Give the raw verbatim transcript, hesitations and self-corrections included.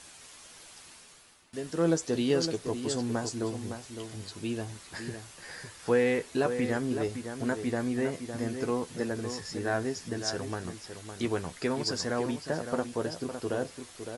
Dentro de las teorías que propuso Maslow en su vida fue la pirámide, una pirámide dentro de las necesidades del ser humano. Y bueno, ¿qué vamos a hacer ahorita para poder estructurar